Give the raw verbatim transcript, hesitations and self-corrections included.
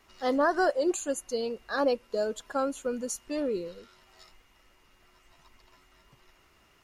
Another interesting anecdote comes from this period.